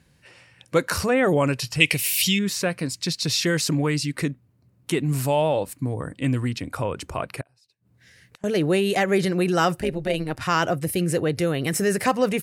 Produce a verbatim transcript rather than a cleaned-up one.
But Claire wanted to take a few seconds just to share some ways you could get involved more in the Regent College podcast. Totally. We at Regent, we love people being a part of the things that we're doing. And so there's a couple of different